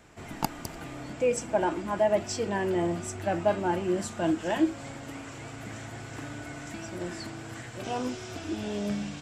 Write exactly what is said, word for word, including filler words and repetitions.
தேசிப்பழம் அதை வச்சு நான் ஸ்க்ரப்பர் மாதிரி யூஸ் பண்ணுறேன்.